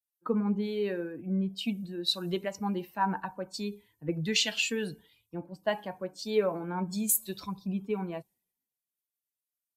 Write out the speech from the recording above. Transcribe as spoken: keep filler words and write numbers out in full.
commandé euh, une étude sur le déplacement des femmes à Poitiers avec deux chercheuses. Et on constate qu'à Poitiers, en indice de tranquillité, on est à